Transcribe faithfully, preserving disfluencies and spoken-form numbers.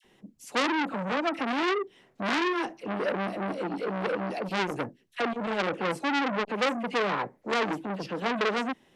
فرن كهربا كمان مع ال ال ال الأجهزة. خلي بالك لو فرن البوتاجاز بتاعك كويس وأنت شغال بالغاز